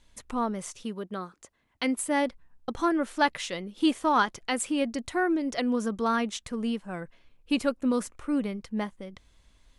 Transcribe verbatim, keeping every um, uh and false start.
promised he would not, and said, upon reflection, he thought, as he had determined and was obliged to leave her, he took the most prudent method.